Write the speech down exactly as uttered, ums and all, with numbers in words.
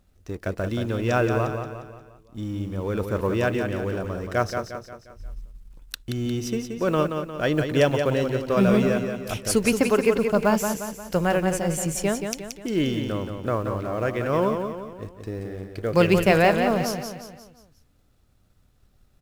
de Catalino y Alba, y mi abuelo ferroviario, mi abuela ama de casa. Y sí, bueno, ahí nos criamos con ellos toda la vida. ¿Supiste por qué tus papás tomaron esa decisión? Y no, no, no, la verdad que no. Este, creo ¿Volviste que... a verlos?